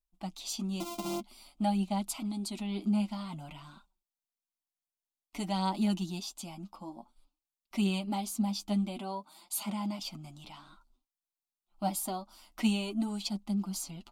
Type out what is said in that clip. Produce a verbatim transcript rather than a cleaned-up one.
박히신 예수를 너희가 찾는 줄을 내가 아노라. 그가 여기 계시지 않고 그의 말씀하시던 대로 살아나셨느니라. 와서 그의 누우셨던 곳을